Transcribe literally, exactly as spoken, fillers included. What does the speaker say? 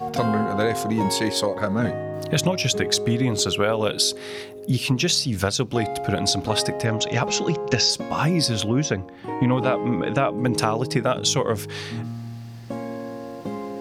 turn around to the referee and say, sort him out. It's not just the experience as well, it's you can just see visibly, to put it in simplistic terms, he absolutely despises losing. You know, that that mentality, that sort of